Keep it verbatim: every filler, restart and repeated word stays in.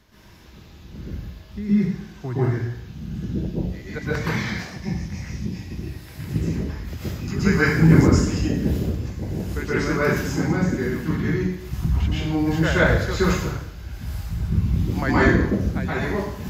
И ходит. Делает мне маски. Присылается с маской, тут ему мешает все, что мое, а его